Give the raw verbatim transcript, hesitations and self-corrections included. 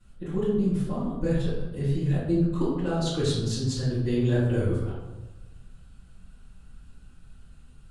It would have been far better if he had been cooked last Christmas instead of being left over.